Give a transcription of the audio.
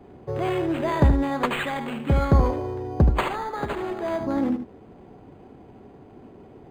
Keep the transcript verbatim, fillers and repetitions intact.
Things that I never said to go.